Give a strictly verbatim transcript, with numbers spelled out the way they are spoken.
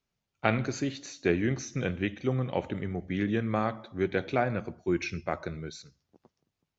Angesichts der jüngsten Entwicklungen auf dem Immobilienmarkt wird er kleinere Brötchen backen müssen.